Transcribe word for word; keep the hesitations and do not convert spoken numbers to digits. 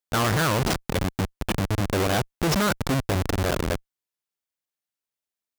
Our house, the left, does not do something that way.